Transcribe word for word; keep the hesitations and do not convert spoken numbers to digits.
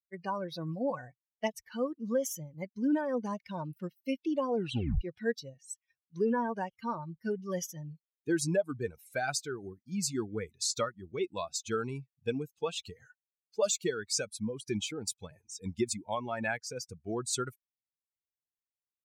one hundred dollars or more. That's code LISTEN at Blue Nile dot com for fifty dollars off your purchase. Blue Nile dot com, code LISTEN. There's never been a faster or easier way to start your weight loss journey than with PlushCare. PlushCare accepts most insurance plans and gives you online access to board-certified